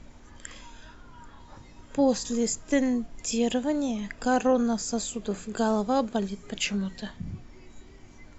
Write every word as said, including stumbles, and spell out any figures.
После стентирования коронных сосудов голова болит почему то